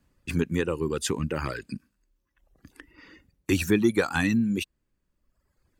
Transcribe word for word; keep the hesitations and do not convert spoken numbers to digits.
mich mit mir darüber zu unterhalten. Ich willige ein, mich